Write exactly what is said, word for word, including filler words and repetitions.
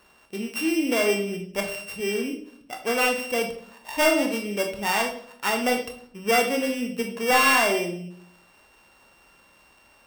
Did you know, you buffoon, that when I said holding the plough, I meant reddening the ground?